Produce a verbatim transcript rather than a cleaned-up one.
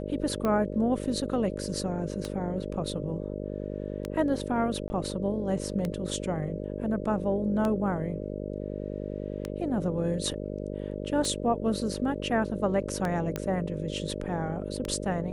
he prescribed more physical exercise as far as possible, and as far as possible less mental strain, and above all no worry. In other words, just what was as much out of Alexei Alexandrovich's power as abstaining